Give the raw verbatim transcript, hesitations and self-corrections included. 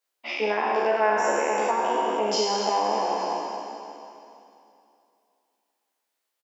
Chwila, dodawałam sobie odwagi i pędziłam dalej.